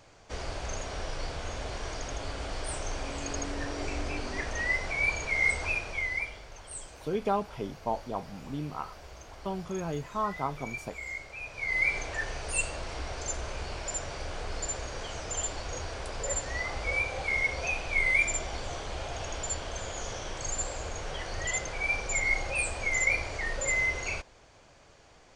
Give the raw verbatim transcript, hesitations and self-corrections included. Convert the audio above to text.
水餃皮薄又唔黏牙，當佢係蝦餃咁食。